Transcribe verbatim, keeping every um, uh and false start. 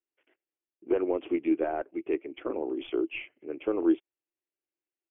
Then once we do that, we take internal research, and internal research